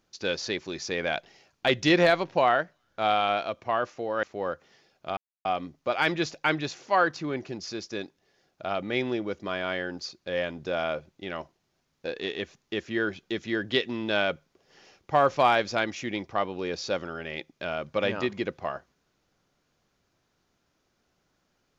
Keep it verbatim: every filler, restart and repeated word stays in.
to safely say that. I did have a par, uh, a par four, four, uh, um, but I'm just I'm just far too inconsistent, uh, mainly with my irons. And uh, you know, if if you're if you're getting uh, par fives, I'm shooting probably a seven or an eight. Uh, but yeah. I did get a par.